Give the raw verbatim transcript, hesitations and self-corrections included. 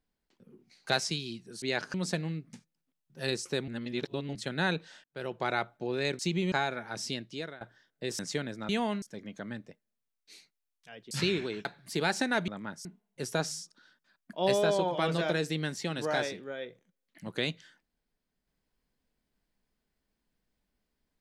casi viajamos en un este en mi dirección funcional, pero para poder sí viajar así en tierra es sanciones, naciones técnicamente. Sí, güey. Si vas en avión nada más, estás oh, estás ocupando o sea, tres dimensiones right, casi. Right. ¿Ok?